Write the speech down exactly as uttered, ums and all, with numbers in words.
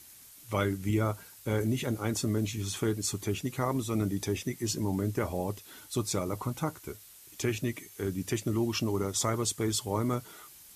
weil wir äh, nicht ein einzelmenschliches Verhältnis zur Technik haben, sondern die Technik ist im Moment der Hort sozialer Kontakte. Die Technik, äh, die technologischen oder Cyberspace-Räume